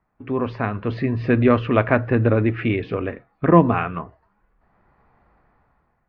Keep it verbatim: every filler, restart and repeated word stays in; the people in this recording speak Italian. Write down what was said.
futuro santo si insediò sulla cattedra di Fiesole, romano.